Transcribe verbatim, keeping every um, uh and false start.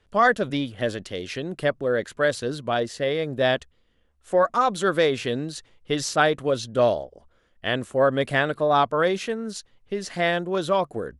Part of the hesitation Kepler expresses by saying that, for observations, his sight was dull, and for mechanical operations, his hand was awkward.